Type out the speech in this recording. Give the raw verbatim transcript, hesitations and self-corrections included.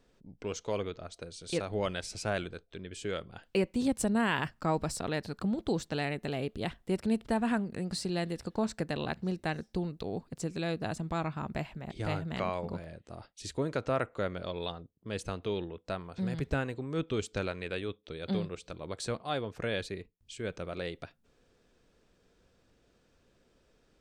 plus kolmekymmentä asteisessa ja, huoneessa säilytetty niin syömään. Ja tiedätkö nää kaupassa olijat, jotka mutustelee niitä leipiä? Tiedätkö, niitä pitää vähän niin kuin silleen, tiedätkö, kosketella, että miltä tämä nyt tuntuu, että sieltä löytää sen parhaan pehmeän. Ihan pehmeän, kauheeta. Niin kuin... Siis kuinka tarkkoja me ollaan, meistä on tullut tämmöistä. Mm. Meidän pitää niin kuin mutuistella niitä juttuja ja tunnustella, mm. vaikka se on aivan freesi syötävä leipä.